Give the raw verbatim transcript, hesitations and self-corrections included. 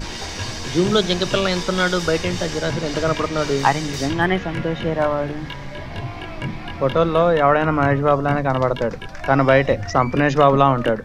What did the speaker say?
Zoom లో జంక పిల్ల ఎంత ఉన్నాడు, బయట ఏంటి జిరాఫీ ఎంత కనపడుతున్నాడు? అరే నిజంగానే సంతోష్ వాడు. ఫోటోల్లో ఎవడైనా మహేష్ బాబులానే కనబడతాడు, కానీ బయటే సంపనేష్ బాబులా ఉంటాడు.